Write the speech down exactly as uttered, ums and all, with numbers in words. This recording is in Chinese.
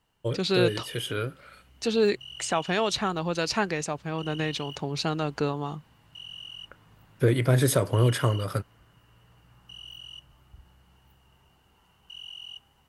哦，对，就是同确实。就是小朋友唱的或者唱给小朋友的那种童声的歌吗？对，一般是小朋友唱的很。